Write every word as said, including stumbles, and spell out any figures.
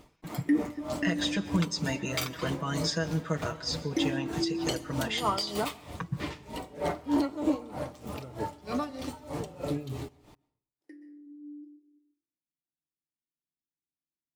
Extra points may be earned when buying certain products or during particular promotions.